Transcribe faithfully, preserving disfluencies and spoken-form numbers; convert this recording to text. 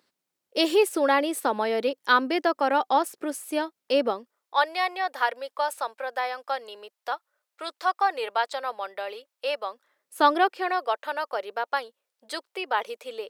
ଏହି ଶୁଣାଣି ସମୟରେ ଆମ୍ବେଦକର ଅସ୍ପୃଶ୍ୟ ଏବଂ ଅନ୍ୟାନ୍ୟ ଧାର୍ମିକ ସମ୍ପ୍ରଦାୟଙ୍କ ନିମିତ୍ତ ପୃଥକ ନିର୍ବାଚନ ମଣ୍ଡଳୀ ଏବଂ ସଂରକ୍ଷଣ ଗଠନ କରିବା ପାଇଁ ଯୁକ୍ତି ବାଢ଼ିଥିଲେ ।